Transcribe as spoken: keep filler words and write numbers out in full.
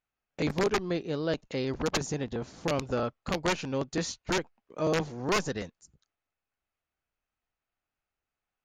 A voter may elect a representative from the congressional district of residence.